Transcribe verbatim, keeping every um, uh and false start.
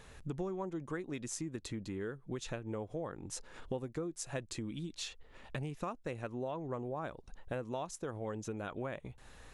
The boy wondered greatly to see the two deer, which had no horns, while the goats had two each, and he thought they had long run wild, and had lost their horns in that way.